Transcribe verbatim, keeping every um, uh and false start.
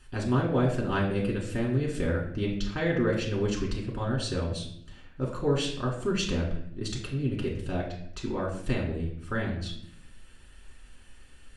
As my wife and I make it a family affair, the entire direction in which we take upon ourselves, of course, our first step is to communicate the fact to our family friends.